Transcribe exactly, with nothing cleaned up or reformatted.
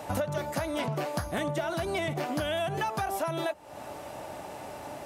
ተጨካኝ እንጃለኝ ምን ነበር ሳለ